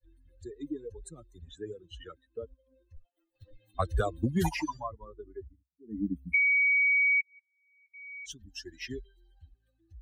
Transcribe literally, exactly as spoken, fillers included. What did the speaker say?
Ege ve Batı Akdeniz'de yarın sıcaklıklar, hatta bugün için Marmara'da bile bir kere gelişmiş. Su yükselişi